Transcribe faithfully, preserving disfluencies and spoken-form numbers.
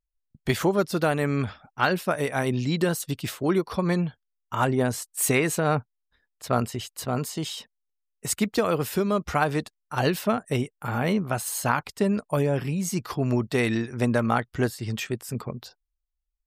Bevor wir zu deinem Alpha A I Leaders Wikifolio kommen, alias Cäsar zwanzig zwanzig, es gibt ja eure Firma Private Alpha A I. Was sagt denn euer Risikomodell, wenn der Markt plötzlich ins Schwitzen kommt?